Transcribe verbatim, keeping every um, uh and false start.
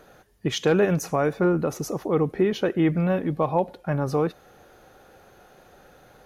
Ich stelle in Zweifel, dass es auf europäischer Ebene überhaupt einer solchen